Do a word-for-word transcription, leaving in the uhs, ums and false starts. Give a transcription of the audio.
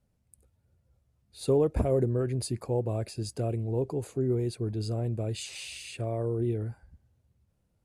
Solar-powered emergency call boxes dotting local freeways were designed by Shahryar.